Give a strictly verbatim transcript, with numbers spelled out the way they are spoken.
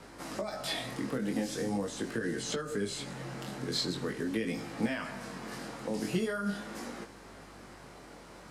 But if you put it against a more superior surface, this is what you're getting. Now, over here,